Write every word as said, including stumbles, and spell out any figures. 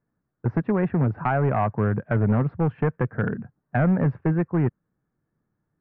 The situation was highly awkward as a noticeable shift occurred. M is physically